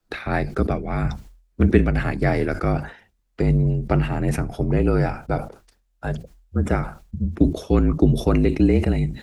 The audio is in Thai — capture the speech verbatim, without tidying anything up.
ท้ายมันก็แบบว่ามันเป็นปัญหาใหญ่แล้วก็เป็นปัญหาในสังคมได้เลยอ่ะแบบอาจมาจากบุคคลกลุ่มคนเล็กๆอะไร